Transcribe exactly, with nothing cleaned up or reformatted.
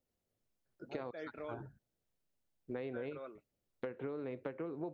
तो क्या हो सकता है? नहीं नहीं पेट्रोल। पेट्रोल नहीं, पेट्रोल वो